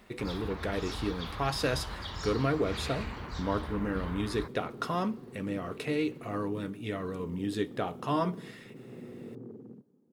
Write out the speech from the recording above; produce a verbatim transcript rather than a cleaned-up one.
and a little guided healing process, go to my website, mark romero music dot com, M A R K R O M E R O music dot com.